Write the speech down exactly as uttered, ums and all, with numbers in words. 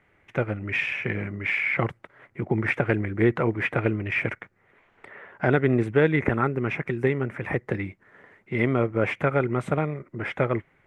يشتغل، مش مش شرط يكون بيشتغل من البيت او بيشتغل من الشركة. انا بالنسبة لي كان عندي مشاكل دايما في الحتة دي. يا اما بشتغل مثلا بشتغل